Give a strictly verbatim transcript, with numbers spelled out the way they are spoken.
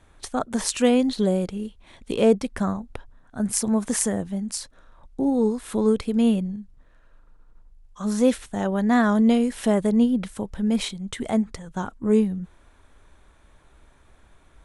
that the strange lady, the aide-de-camp, and some of the servants all followed him in, as if there were now no further need for permission to enter that room.